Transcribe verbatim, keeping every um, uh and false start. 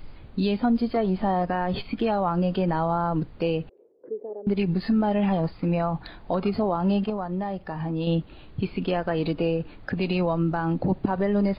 이에 선지자 이사야가 히스기야 왕에게 나와 묻되 그 사람들이 무슨 말을 하였으며 어디서 왕에게 왔나이까 하니 히스기야가 이르되 그들이 원방 곧 바벨론에서